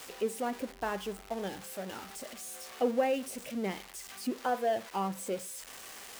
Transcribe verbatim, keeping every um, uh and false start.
is like a badge of honour for an artist, a way to connect to other artists